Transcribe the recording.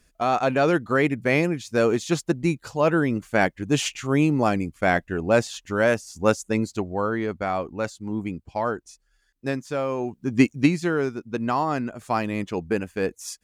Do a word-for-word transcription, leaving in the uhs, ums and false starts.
Uh, another great advantage, though, is just the decluttering factor, the streamlining factor, less stress, less things to worry about, less moving parts. And so the, these are the, the non-financial benefits